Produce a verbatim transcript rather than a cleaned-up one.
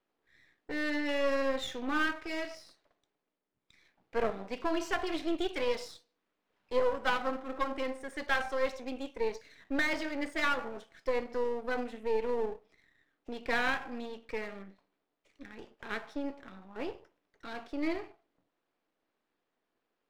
Uh, Schumacher. Pronto, e com isto já temos vinte e três. Eu dava-me por contente se acertasse só estes vinte e três. Mas eu ainda sei alguns, portanto vamos ver o Mika, Mika, ai, Akin, ai, Akinen.